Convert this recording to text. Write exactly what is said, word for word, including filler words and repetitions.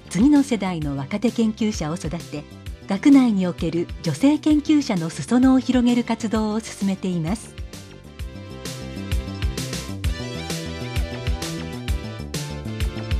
次の世代の若手研究者を育て、学内における女性研究者の裾野を広げる活動を進めています。